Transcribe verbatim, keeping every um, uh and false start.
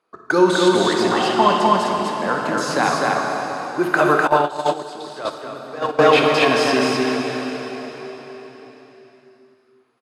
Ghost stories and hauntings in American South. We've covered all sorts of stuff. Belgium, Tennessee.